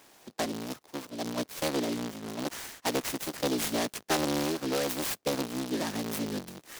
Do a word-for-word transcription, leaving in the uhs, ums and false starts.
Palmyre couvre la moitié de la ligne nord, avec ses titres élégiaques Palmyre, l'oasis perdue de la reine Zénobie,